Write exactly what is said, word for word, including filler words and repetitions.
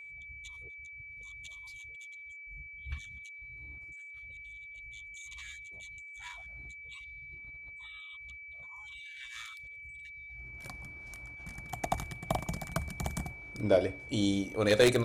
Dale. Y bueno, ya te vi que no